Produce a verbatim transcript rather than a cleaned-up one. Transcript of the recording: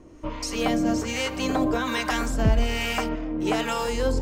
Si es así de ti nunca me cansaré. Y al oído